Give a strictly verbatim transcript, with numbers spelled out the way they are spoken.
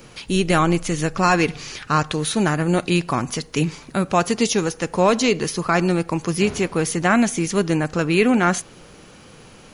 i deonice za klavir, a tu su naravno i koncerti. Podsjetit ću vas takođe i da su Haydnove kompozicije koje se danas izvode na klaviru nastale